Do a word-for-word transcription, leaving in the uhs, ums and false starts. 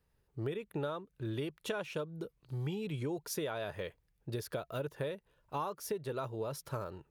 मिरिक नाम लेप्चा शब्द मीर योक से आया है जिसका अर्थ है आग से जला हुआ स्थान।